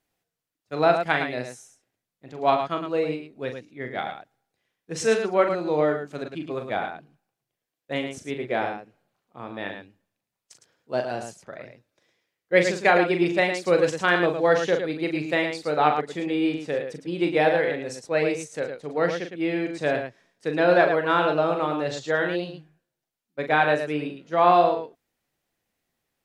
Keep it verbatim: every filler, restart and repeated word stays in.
to love kindness, and to walk humbly with your God. This is the word of the Lord for the people of God. Thanks be to God. Amen. Let us pray. Gracious God, we give you thanks for this time of worship. We give you thanks for the opportunity to, to be together in this place, to, to worship you, to, to know that we're not alone on this journey. But God, as we draw